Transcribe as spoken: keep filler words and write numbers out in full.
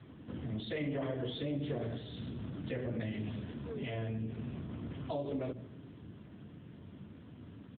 You know, same driver, same trucks, different name, and ultimately